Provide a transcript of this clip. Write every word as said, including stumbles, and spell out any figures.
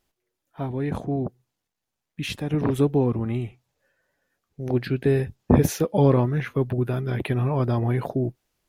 هوای خوب، بیشتر روزا بارونی، وجود حس آرامش و بودن در کنار آدمهای خوب